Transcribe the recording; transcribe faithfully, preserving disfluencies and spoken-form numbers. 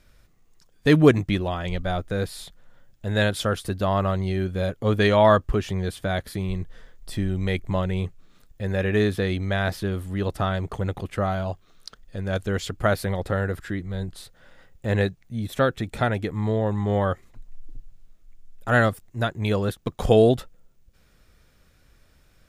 they wouldn't be lying about this. And then it starts to dawn on you that, oh, they are pushing this vaccine to make money, and that it is a massive real-time clinical trial, and that they're suppressing alternative treatments. And it you start to kind of get more and more, I don't know if not nihilist, but cold.